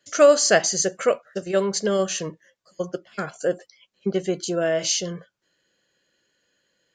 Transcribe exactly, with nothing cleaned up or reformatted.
This process is a crux of Jung's notion called the path of individuation.